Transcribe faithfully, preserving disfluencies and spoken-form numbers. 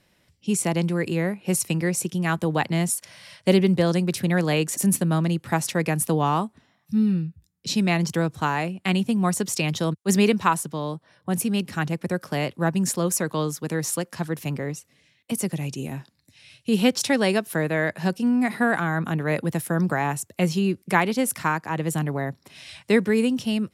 he said into her ear, his fingers seeking out the wetness that had been building between her legs since the moment he pressed her against the wall. Hmm, she managed to reply. Anything more substantial was made impossible once he made contact with her clit, rubbing slow circles with her slick-covered fingers. It's a good idea. He hitched her leg up further, hooking her arm under it with a firm grasp as he guided his cock out of his underwear. Their breathing came